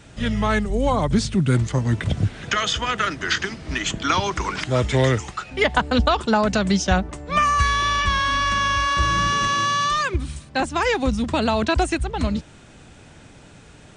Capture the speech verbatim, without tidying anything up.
In mein Ohr, bist du denn verrückt? Das war dann bestimmt nicht laut und... Na toll. Genug. Ja, noch lauter, Micha. Das war ja wohl super laut. Hat das jetzt immer noch nicht...